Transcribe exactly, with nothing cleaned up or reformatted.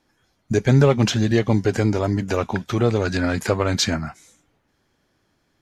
Depèn de la conselleria competent de l'àmbit de la cultura de la Generalitat Valenciana.